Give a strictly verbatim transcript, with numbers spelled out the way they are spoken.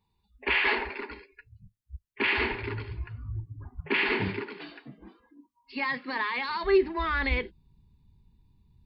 Just what I always wanted.